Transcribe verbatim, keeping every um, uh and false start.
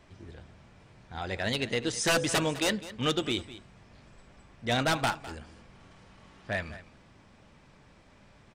Gitu. Nah, oleh karenanya kita itu sebisa mungkin menutupi, jangan tampak. Gitu. Faham?